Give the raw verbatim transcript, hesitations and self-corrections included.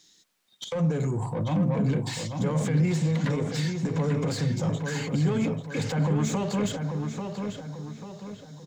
son de lujo, ¿no? Son de lujo, ¿no? Yo feliz de, de, de poder presentar. Y hoy está con nosotros, está con nosotros, está con nosotros.